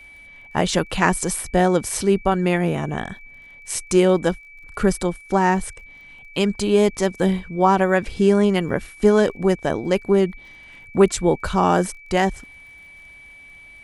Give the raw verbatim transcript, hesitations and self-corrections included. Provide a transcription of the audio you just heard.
I shall cast a spell of sleep on Mariana, steal the crystal flask, empty it of the water of healing, and refill it with a liquid which will cause death.